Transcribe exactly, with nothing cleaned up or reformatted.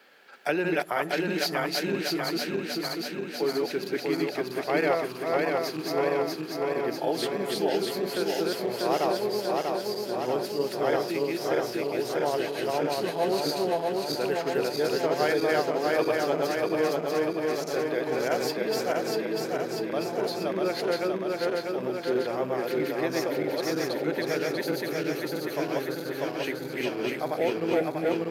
Alle mit einschließlich oder das beginne ich jetzt mit Freitag, Freitag, Freitag, mit dem Ausruf, Ausruf des Radar, neunzehnhundertdreißig ist das Ding, ist das Haus, und dann ist schon das erste Reihe, aber dann ist der Kommerz, man muss an der Stelle, und da haben wir viele Kinder, viele Kinder, die Göttinger, die Göttinger, die Göttinger, die Göttinger, die Göttinger, die Göttinger,